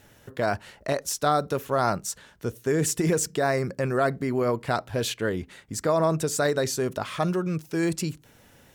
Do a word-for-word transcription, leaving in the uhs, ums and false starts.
at Stade de France, the thirstiest game in Rugby World Cup history. He's gone on to say they served one hundred thirty